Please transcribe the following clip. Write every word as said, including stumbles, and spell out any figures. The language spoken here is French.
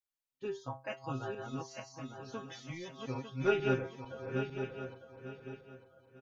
deux cent quatre-vingt-dix-sept, Sauxure sur Meudon.